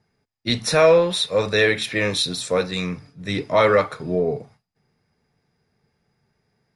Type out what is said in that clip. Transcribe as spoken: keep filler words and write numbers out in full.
It tells of their experiences fighting the Iraq War.